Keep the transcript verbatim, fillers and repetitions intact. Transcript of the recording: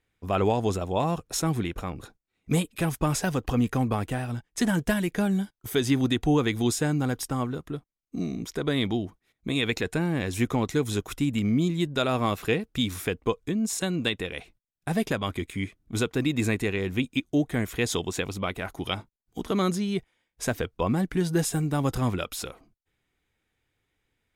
valoir vos avoirs sans vous les prendre. Mais quand vous pensez à votre premier compte bancaire, tu sais, dans le temps à l'école, là, vous faisiez vos dépôts avec vos scènes dans la petite enveloppe. Là. Hum, c'était bien beau. Mais avec le temps, ce vieux compte-là vous a coûté des milliers de dollars en frais, puis vous ne faites pas une scène d'intérêt. Avec la Banque Q, vous obtenez des intérêts élevés et aucun frais sur vos services bancaires courants. Autrement dit, ça fait pas mal plus de scènes dans votre enveloppe, ça.